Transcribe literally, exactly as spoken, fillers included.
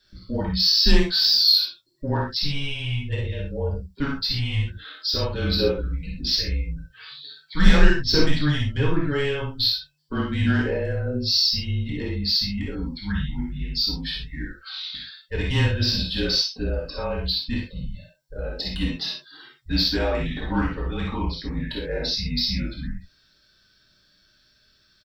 forty-six, fourteen, and one thirteen. Sum those up and we get the same three hundred seventy-three milligrams per liter as C a C O three would be in solution here. And again, this is just uh, times fifty uh, to get this value to convert it from milliequivalents per liter to as C a C O three.